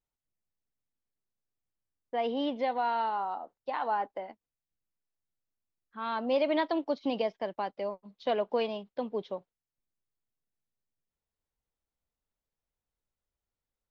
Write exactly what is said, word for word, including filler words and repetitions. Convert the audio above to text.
सही जवाब, क्या बात है। हाँ, मेरे बिना तुम कुछ नहीं गैस कर पाते हो। चलो कोई नहीं, तुम पूछो।